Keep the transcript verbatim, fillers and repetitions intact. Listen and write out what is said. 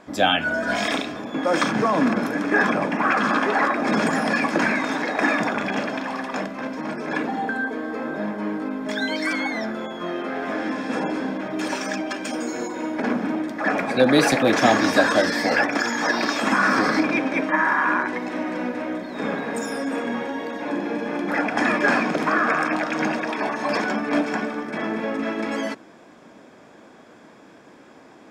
Done. The stronger the shadow. So they're basically zombies that try to fall.